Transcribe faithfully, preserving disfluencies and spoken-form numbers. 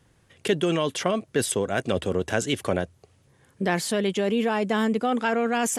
که دونالد ترامپ به سرعت ناتو را تضعیف کند. در سال جاری رای دهندگان قرار است